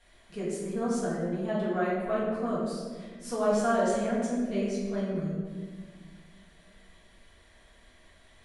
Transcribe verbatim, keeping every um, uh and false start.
against the hillside, and he had to ride quite close, so I saw his handsome face plainly.